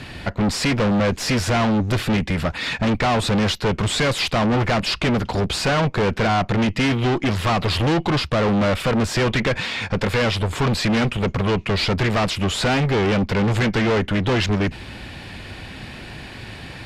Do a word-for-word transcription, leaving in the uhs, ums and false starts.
conhecida uma decisão definitiva. Em causa neste processo está um alegado esquema de corrupção que terá permitido elevados lucros para uma farmacêutica através do fornecimento de produtos derivados do sangue entre noventa e oito e dois mil e